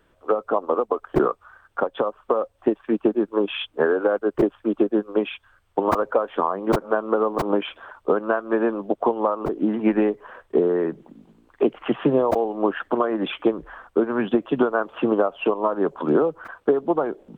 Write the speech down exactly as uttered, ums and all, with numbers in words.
rakamlara bakıyor. Kaç hasta tespit edilmiş, nerelerde tespit edilmiş, bunlara karşı hangi önlemler alınmış, önlemlerin bu konularla ilgili e, etkisi ne olmuş, buna ilişkin önümüzdeki dönem simülasyonlar yapılıyor ve buna